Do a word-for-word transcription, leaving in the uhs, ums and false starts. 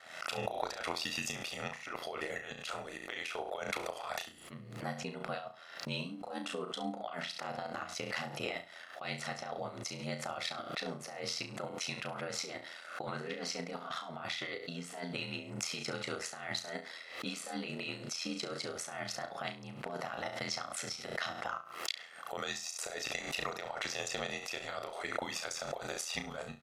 中国国家主席习近平是否连任成为备受关注的话题。嗯，那听众朋友，您关注中共二十大的哪些看点？欢迎参加我们今天早上正在行动听众热线，我们的热线电话号码是一三零零七九九三二三一三零零七九九三二三，欢迎您拨打来分享自己的看法。我们在接听听众电话之前，先为您简要的回顾一下相关的新闻。